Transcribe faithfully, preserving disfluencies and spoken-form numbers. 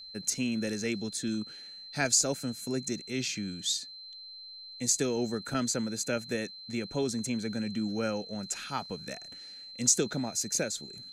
a team that is able to have self-inflicted issues and still overcome some of the stuff that the opposing teams are going to do well on top of that and still come out successfully.